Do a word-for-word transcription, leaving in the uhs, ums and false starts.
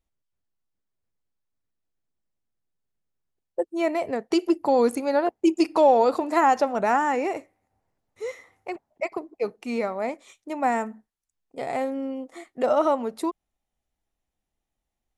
Tất nhiên ấy, là typical, sinh viên nó là typical ấy, không tha cho một ai ấy. Em em cũng kiểu kiểu ấy, nhưng mà dạ, em đỡ hơn một chút.